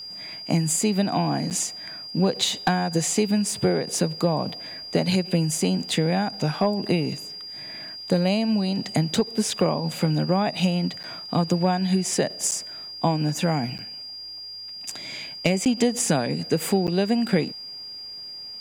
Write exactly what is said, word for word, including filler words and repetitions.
and seven eyes, which are the seven spirits of God that have been sent throughout the whole earth. The Lamb went and took the scroll from the right hand of the one who sits on the throne. As he did so, the four living creatures